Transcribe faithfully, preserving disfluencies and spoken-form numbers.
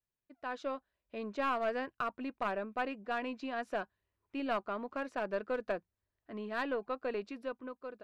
ताशो हेंच्या आवाजान आपली पारंपारीक गाणी जीं आसा तीं लोकांमुखार सादर करतात आनी ह्या लोककलेची जपणूक करतात.